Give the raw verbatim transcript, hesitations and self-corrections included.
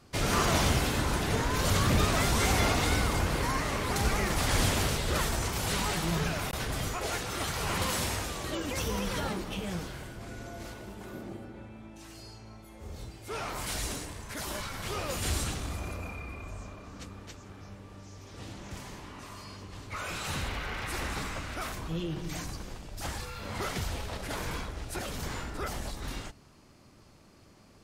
Ace.